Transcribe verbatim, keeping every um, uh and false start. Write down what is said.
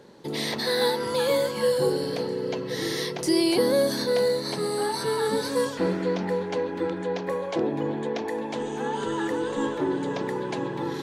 I'm near you, do you?